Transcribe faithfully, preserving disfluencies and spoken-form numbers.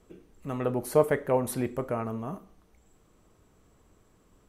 നമ്മുടെ books of അക്കൗണ്ട്സിൽ ഇപ്പോൾ കാണുന്ന